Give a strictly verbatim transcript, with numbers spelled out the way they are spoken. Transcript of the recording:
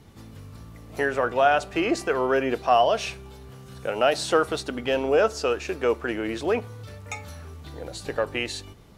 Here's our glass piece that we're ready to polish. It's got a nice surface to begin with, so it should go pretty easily. We're going to stick our piece